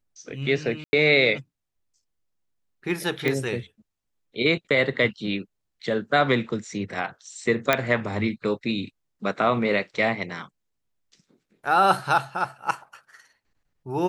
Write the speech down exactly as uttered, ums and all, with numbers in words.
सके सके। हम्म, फिर से फिर से। एक पैर का जीव, चलता बिल्कुल सीधा, सिर पर है भारी टोपी, बताओ मेरा क्या है नाम। आ, हा, हा, हा, वो